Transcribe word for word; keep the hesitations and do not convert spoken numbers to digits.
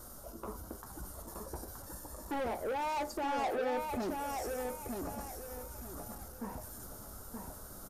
Alright, let's start with pink.